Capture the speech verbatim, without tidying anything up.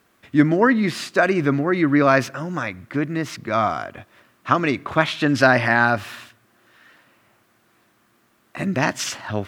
The more you study, the more you realize, oh my goodness, God, how many questions I have. And that's healthy.